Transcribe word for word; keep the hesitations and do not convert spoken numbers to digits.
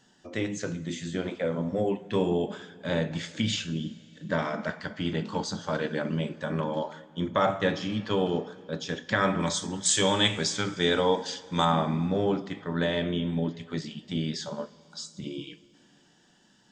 di decisioni che erano molto eh, difficili da, da capire cosa fare realmente. Hanno in parte agito eh, cercando una soluzione, questo è vero, ma molti problemi, molti quesiti sono rimasti